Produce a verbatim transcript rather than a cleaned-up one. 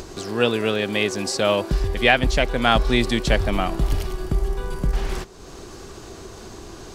It was really, really amazing. So if you haven't checked them out, please do check them out.